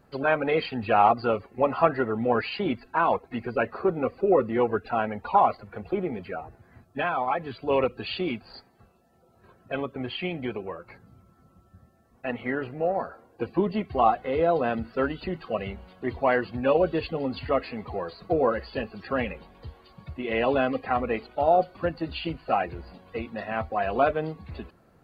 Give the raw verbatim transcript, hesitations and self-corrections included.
lamination jobs of one hundred or more sheets out because I couldn't afford the overtime and cost of completing the job. Now I just load up the sheets and let the machine do the work. And here's more. The Fujiplot A L M thirty-two twenty requires no additional instruction course or extensive training. The A L M accommodates all printed sheet sizes, eight point five by eleven to